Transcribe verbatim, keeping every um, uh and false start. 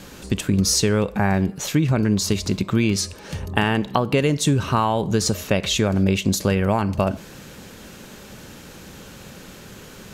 between zero and three hundred sixty degrees, and I'll get into how this affects your animations later on. But